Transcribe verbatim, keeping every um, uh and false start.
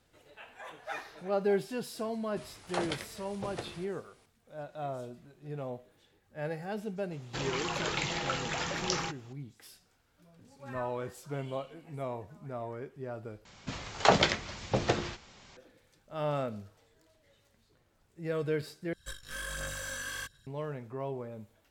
Well, there's just so much, there's so much here, uh, uh, you know, and it hasn't been a year, it's been two or three weeks. Wow. No, it's been, no, no, it, yeah, the, um, you know, there's, there's, learn and grow in,